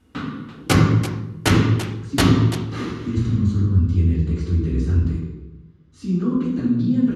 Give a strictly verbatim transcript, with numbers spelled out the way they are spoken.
Sí, esto no solo mantiene el texto interesante, sino que también